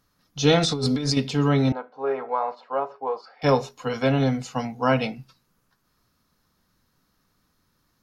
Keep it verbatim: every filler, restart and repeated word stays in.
James was busy touring in a play whilst Rothwell's health prevented him from writing.